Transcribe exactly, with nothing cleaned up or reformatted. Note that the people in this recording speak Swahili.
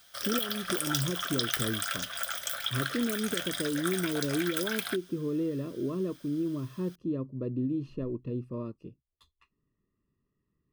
Kila mtu ana haki ya utaifa. Hakuna mtu atakayenyimwa uraia wake kiholela wala kunyimwa haki ya kubadilisha utaifa wake.